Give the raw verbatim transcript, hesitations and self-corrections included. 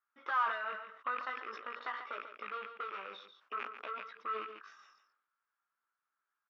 daughter, Mozart is projected to live village in eight weeks.